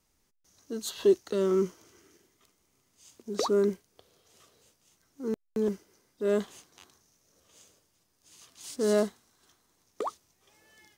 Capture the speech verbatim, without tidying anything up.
let's pick um this one, and then there, there,